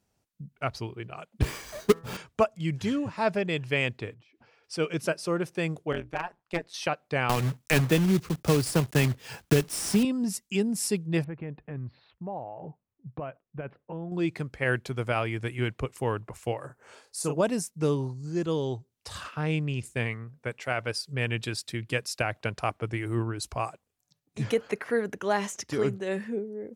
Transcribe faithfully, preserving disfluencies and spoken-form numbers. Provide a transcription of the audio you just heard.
Absolutely not. But you do have an advantage. So it's that sort of thing where that gets shut down, and then you propose something that seems insignificant and small, but that's only compared to the value that you had put forward before. So what is the little tiny thing that Travis manages to get stacked on top of the Uhuru's pot? You get the crew of the glass to clean the Uhuru.